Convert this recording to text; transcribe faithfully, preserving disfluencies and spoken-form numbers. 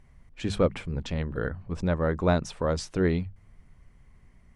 She swept from the chamber, with never a glance for us three.